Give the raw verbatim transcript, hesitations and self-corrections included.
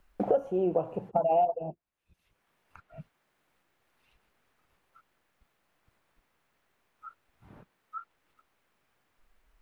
Così qualche parere.